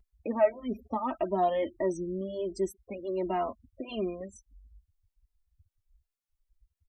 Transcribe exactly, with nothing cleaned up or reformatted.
if I really thought about it as me just thinking about things,